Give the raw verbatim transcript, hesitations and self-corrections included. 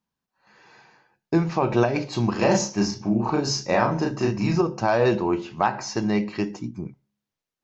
Im Vergleich zum Rest des Buches erntete dieser Teil durchwachsene Kritiken.